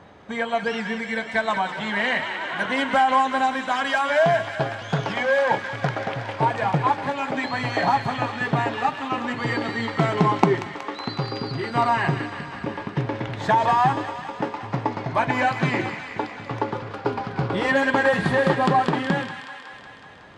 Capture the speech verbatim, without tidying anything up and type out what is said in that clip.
अल्लाह तेरी जिंदगी रखे अल्लाह बाकी में नदीम पहलवान दे नाम दी ताड़ी आवे जियो आजा अख लड़दी पई है हाथ लड़दे पए लत लड़दी पई है नदीम पहलवान दी जींदा रहे शाबाश बड़ी आती इवेंट मेरे शेर बाबा